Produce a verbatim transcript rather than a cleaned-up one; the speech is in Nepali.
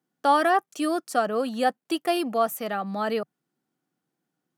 तर त्यो चरो यत्तिकै बसेर मऱ्यो।